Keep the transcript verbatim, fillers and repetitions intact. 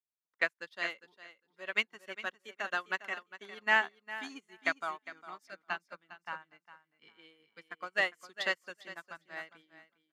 Cast cioè, u veramente sei partita da una cartina fisica proprio, non soltanto mentale. E e questa cosa è successa sin da quando eri